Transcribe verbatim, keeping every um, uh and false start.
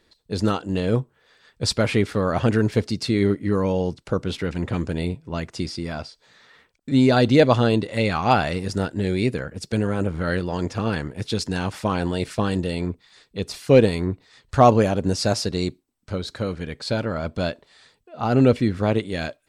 is not new, especially for a one hundred fifty-two-year-old purpose-driven company like T C S. The idea behind A I is not new either. It's been around a very long time. It's just now finally finding its footing, probably out of necessity, post-COVID, et cetera. But I don't know if you've read it yet.